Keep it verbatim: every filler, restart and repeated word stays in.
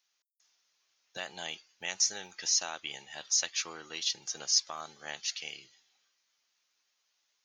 That night, Manson and Kasabian had sexual relations in a Spahn Ranch cave.